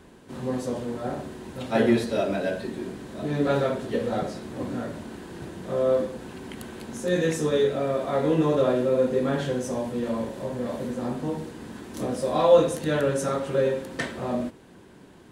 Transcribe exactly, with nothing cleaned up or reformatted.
Comment ça va? I used uh, MATLAB to do. Uh, you MATLAB to do yeah. that. Okay. Uh, say this way. Uh, I don't know the, you know, the dimensions of your of your example. Uh, so our experience actually. Um,